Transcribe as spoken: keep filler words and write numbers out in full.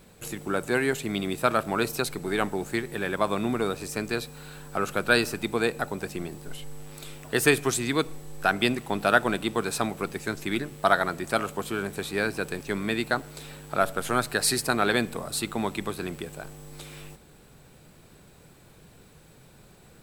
circulatorios y minimizar las molestias que pudieran producir el elevado número de asistentes a los que atrae este tipo de acontecimientos. Este dispositivo también contará con equipos de SAMUR Protección Civil para garantizar las posibles necesidades de atención médica a las personas que asistan al evento, así como equipos de limpieza.